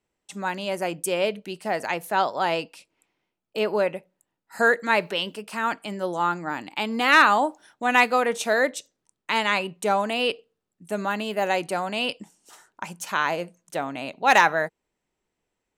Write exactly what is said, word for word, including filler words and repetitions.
money as I did because I felt like it would hurt my bank account in the long run. And now when I go to church and I donate the money that I donate, I tithe, donate, whatever.